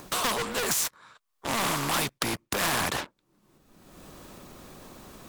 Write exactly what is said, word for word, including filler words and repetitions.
Oh, this oh, might be bad.